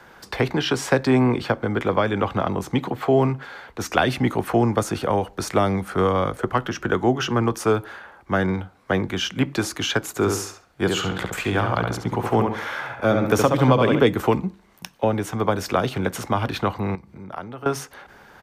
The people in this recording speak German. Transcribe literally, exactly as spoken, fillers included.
Technisches Setting, ich habe mir mittlerweile noch ein anderes Mikrofon, das gleiche Mikrofon, was ich auch bislang für, für praktisch-pädagogisch immer nutze, mein, mein geliebtes, geschätztes, jetzt schon, ich glaube, vier Jahre altes Mikrofon. Ähm, das habe ich nochmal bei eBay gefunden und jetzt haben wir beides gleich und letztes Mal hatte ich noch ein, ein anderes.